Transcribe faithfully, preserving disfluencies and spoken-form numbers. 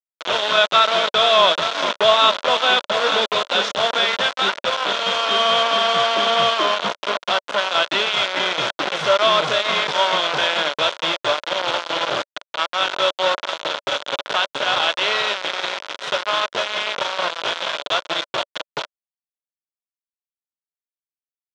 قرار داد با اخلاق خوب و گذشت ما بین مردم خط قدیم صراط ایمانه وظیفمون عمل به قرآن خط قدیم صراط ایمانه وظیفمون